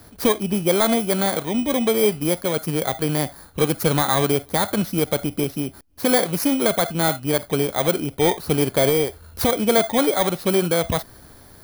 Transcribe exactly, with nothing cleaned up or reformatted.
So இது எல்லாமே என்ன ரொம்ப ரொம்பவே வியக்க வச்சுது அப்படின்னு ரோஹித் சர்மா அவருடைய கேப்டன்சியை பற்றி பேசி சில விஷயங்களை பார்த்தீங்கன்னா விராட் கோலி அவர் இப்போ சொல்லியிருக்காரு. ஸோ இதில் கோலி அவர் சொல்லியிருந்த